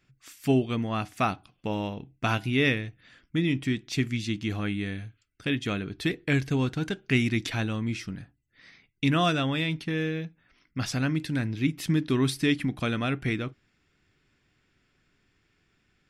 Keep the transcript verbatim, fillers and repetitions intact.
فوق موفق با بقیه، میدونید توی چه ویژگی های خیلی جالبه؟ توی ارتباطات غیر کلامیشونه. اینا آدمایی هستن که مثلا میتونن ریتم درست یک مکالمه رو پیدا